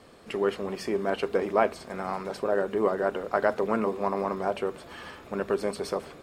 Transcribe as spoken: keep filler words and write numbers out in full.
situation when he see a matchup that he likes, and um, that's what I got to do. I got to I got to win those one-on-one matchups when it presents itself.